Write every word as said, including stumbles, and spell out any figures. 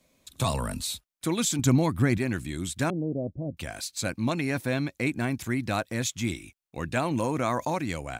tolerance. To listen to more great interviews, download our podcasts at money f m eight nine three dot s g or download our audio app.